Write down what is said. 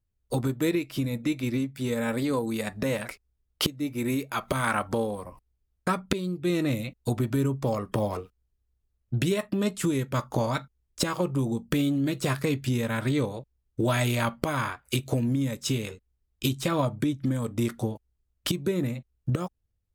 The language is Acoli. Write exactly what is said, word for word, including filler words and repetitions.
obebedo i kine digiri pyeraryo wiye adek ki digiri apar aboro. Ka piny bene obebedo pol pol. Byek me chwe pa kot chako duogo piny me chake i pyeraryo wa i apar i kom mia acel i cawa abic me odiko. Ki bene dok